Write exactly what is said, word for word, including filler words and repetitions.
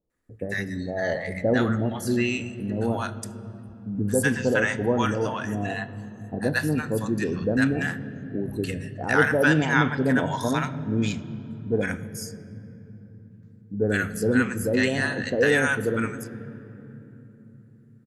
بتاعت بتاعت ال- الدوري الدوري المصري، المصري اللي اللي هو هو بالذات بالذات الفرق الفرق الكبار، الكبار اللي اللي هو هو احنا احنا هدفنا هدفنا نفضي اللي نفضي اللي قدامنا قدامنا وكده. وكده. عارف عارف بقى بقى مين مين عمل عمل كده كده مؤخرا؟ مؤخرا؟ مين؟ مين؟ بيراميدز. بيراميدز. بيراميدز بيراميدز بيراميدز جايه، جايه. انت انت ايه ايه رايك في رايك في بيراميدز؟ بيراميدز؟